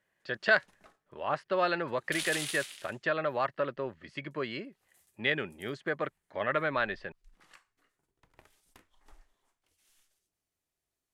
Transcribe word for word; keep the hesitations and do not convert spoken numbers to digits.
చచ్చా! వాస్తవాలను వక్రీకరించే సంచలన వార్తలతో విసిగిపోయి నేను న్యూస్ పేపర్ కొనడమే మానేశాను.